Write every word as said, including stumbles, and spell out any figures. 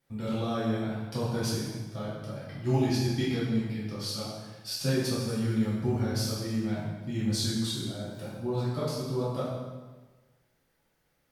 von der Leyen totesi, tai, tai julisti pikemminkin tuossa States of the Union puheessa viime, viime syksynä, että vuosi kaksituhattakahdeksantoista